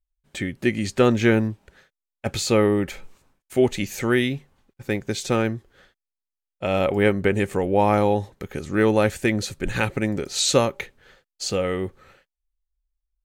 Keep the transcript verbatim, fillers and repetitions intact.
to Diggy's Dungeon, episode forty-three, I think this time. Uh, we haven't been here for a while because real life things have been happening that suck, so